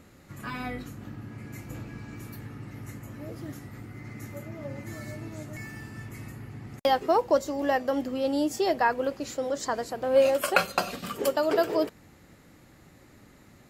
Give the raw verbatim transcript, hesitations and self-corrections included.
আর দেখো কচুগুলো একদম ধুয়ে নিয়েছি, গাগুলো কি সুন্দর সাদা সাদা হয়ে গেছে। গোটা গোটা কচু